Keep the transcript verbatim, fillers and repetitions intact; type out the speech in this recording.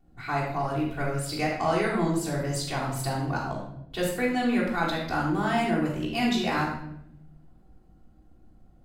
high-quality pros to get all your home service jobs done well. Just bring them your project online or with the Angie app.